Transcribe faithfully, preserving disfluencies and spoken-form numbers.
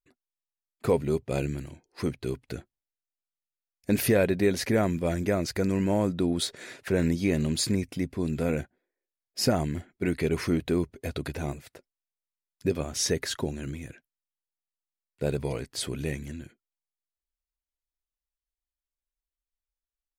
Kavla upp ärmen och skjuta upp det. En fjärdedels gram var en ganska normal dos för en genomsnittlig pundare. Sam brukade skjuta upp ett och ett halvt. Det var sex gånger mer. Det hade varit så länge nu.